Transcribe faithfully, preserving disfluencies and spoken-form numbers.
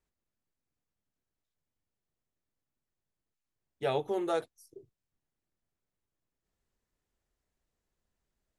Ya o konuda